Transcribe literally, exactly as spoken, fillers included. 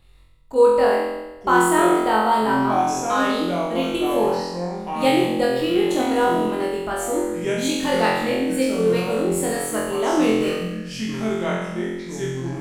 कोटर, पासांग दावा लामा आणि रिट्टीफोर्ड यांनी दक्षिण चमराव हिमनदीपासून शिखर गाठले जे पूर्वेकडून सरस्वतीला मिळते.